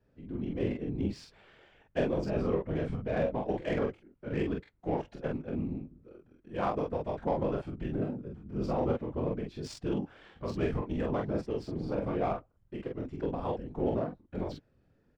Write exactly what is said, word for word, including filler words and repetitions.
Ik doe niet mee in Nice. En dan zijn ze er ook nog even bij, maar ook eigenlijk redelijk kort. En, en ja, dat, dat, dat kwam wel even binnen. De zaal werd ook wel een beetje stil. Maar ze bleef ook niet heel lang bij stil. Ze zei van ja, ik heb mijn titel behaald in Kona. En als